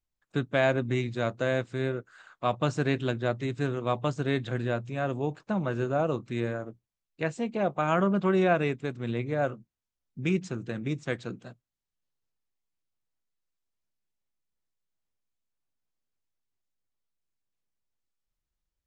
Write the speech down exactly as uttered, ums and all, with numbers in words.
फिर पैर भीग जाता है, फिर वापस से रेत लग जाती है, फिर वापस रेत झड़ जाती है यार, वो कितना मजेदार होती है यार। कैसे क्या पहाड़ों में थोड़ी यार रेत वेत मिलेगी यार। बीच चलते हैं, बीच साइड चलते हैं।